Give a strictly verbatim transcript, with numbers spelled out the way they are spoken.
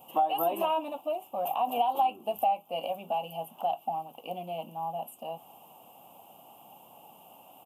Right, There's right. a time and a place for it. I mean, I like the fact that everybody has a platform with the internet and all that stuff.